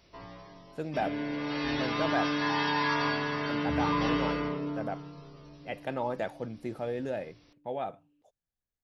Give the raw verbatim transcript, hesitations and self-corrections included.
ซึ่งแบบมันก็แบบมันกระดาษน้อยหน่อยแต่แบบแอดก็น้อยแต่คนซื้อเขาเรื่อยๆเพราะว่า